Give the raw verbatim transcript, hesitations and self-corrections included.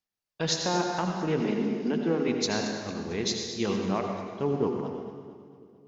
Està àmpliament naturalitzat a l'oest i el nord d'Europa.